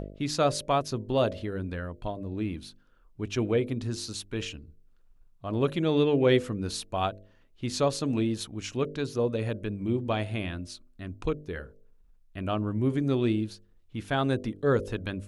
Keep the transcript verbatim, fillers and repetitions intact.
He saw spots of blood here and there upon the leaves, which awakened his suspicion. On looking a little way from this spot, he saw some leaves which looked as though they had been moved by hands and put there, and on removing the leaves, he found that the earth had been